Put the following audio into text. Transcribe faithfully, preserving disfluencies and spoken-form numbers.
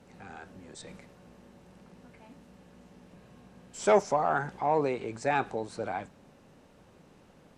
uh, music. Okay. So far, all the examples that I've